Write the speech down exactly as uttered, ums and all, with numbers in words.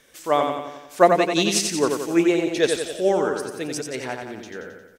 from, from the east who were fleeing just horrors, the things that they had to endure.